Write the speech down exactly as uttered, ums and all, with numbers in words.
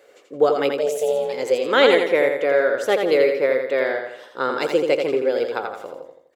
what might be seen as a minor character or secondary character, um, I think that can be really powerful.